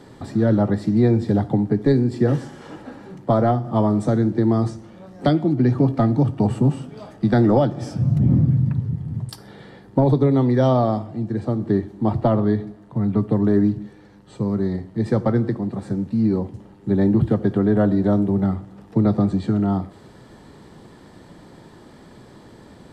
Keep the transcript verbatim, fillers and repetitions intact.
la resiliencia, las competencias para avanzar en temas tan complejos, tan costosos y tan globales. Vamos a tener una mirada interesante más tarde con el doctor Levy sobre ese aparente contrasentido de la industria petrolera liderando una, una transición a